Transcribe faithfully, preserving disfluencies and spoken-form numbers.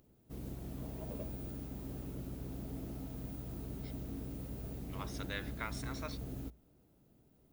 Nossa, deve ficar sensacional.